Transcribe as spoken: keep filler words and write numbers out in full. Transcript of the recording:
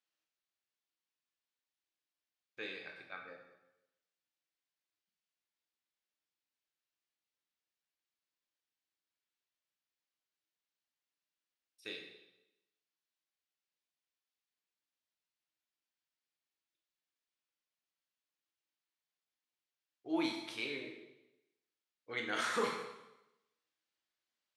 Sí, aquí también. Sí, uy, ¿qué? Uy, no.